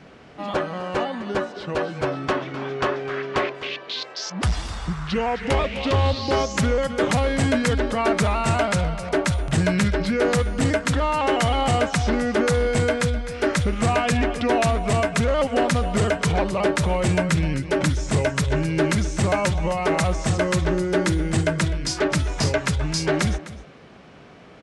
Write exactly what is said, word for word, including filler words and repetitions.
जब जब देखै करा डीजे विकास रे राइटर देवन देखल कैनी सभी सवास रे।